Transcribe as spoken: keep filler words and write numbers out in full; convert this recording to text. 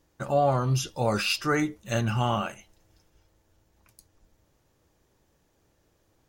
The arms are straight and high.